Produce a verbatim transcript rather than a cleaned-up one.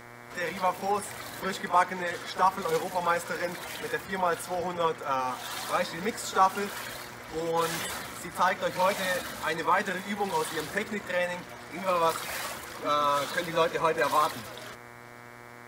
Der Riva Voß, frisch gebackene Staffel-Europameisterin mit der vier mal zweihundert äh, Freistil-Mix-Staffel. Und sie zeigt euch heute eine weitere Übung aus ihrem Techniktraining. Was äh, können die Leute heute erwarten?